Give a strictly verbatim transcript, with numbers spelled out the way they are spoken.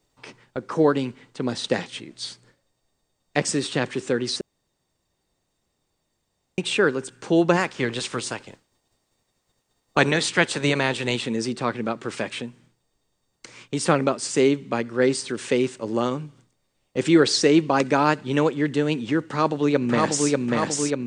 according to my statutes. Exodus chapter thirty-seven. Make sure, let's pull back here just for a second. By no stretch of the imagination is he talking about perfection. He's talking about saved by grace through faith alone. If you are saved by God, you know what you're doing? You're probably a mess. Probably a mess. Probably a mess.